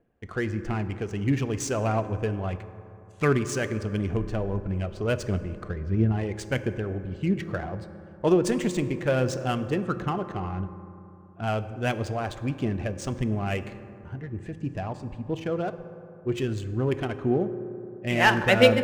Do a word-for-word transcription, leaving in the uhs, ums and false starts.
a crazy time because they usually sell out within like thirty seconds of any hotel opening up, so that's going to be crazy, and I expect that there will be huge crowds. Although it's interesting because um, Denver Comic-Con, uh, that was last weekend, had something like one hundred fifty thousand people showed up, which is really kind of cool. And, yeah, I think uh,